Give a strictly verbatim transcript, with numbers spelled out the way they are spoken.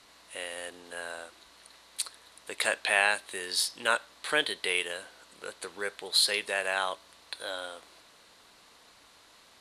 and uh, the cut path is not printed data, but the R I P will save that out uh,